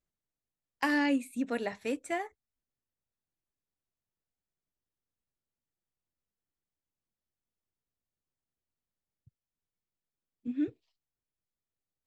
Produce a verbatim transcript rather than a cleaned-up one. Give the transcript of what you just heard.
Ay, sí, por la fecha. Ujú.